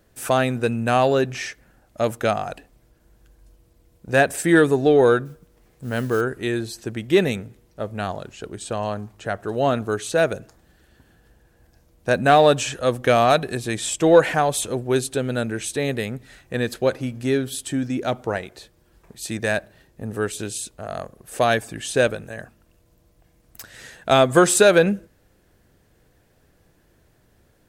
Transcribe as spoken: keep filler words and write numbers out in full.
find the knowledge of God. That fear of the Lord, remember, is the beginning of knowledge that we saw in chapter one, verse seven. That knowledge of God is a storehouse of wisdom and understanding, and it's what He gives to the upright. We see that in verses uh, five through seven there. Uh, verse seven